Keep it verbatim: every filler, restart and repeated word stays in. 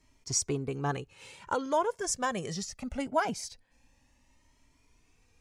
to spending money. A lot of this money is just a complete waste.